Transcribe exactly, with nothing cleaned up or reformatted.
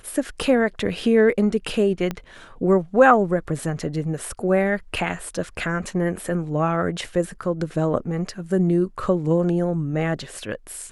depths of character here indicated were well represented in the square cast of countenance and large physical development of the new colonial magistrates.